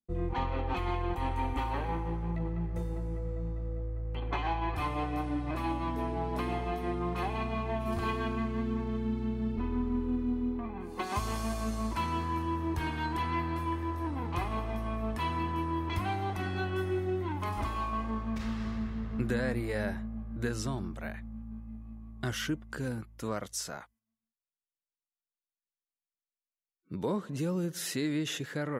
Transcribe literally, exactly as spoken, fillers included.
Дарья Дезомбре. Ошибка Творца. Бог делает все вещи хорошие.